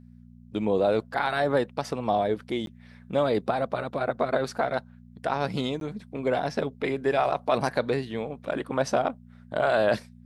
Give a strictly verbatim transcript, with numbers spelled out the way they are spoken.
do meu lado. Eu, caralho, velho, tô passando mal. Aí eu fiquei, não, aí, para, para, para, para. Aí os caras tava rindo, com graça. Aí eu peguei dele lá, lá na cabeça de um, pra ele começar. Ah, é.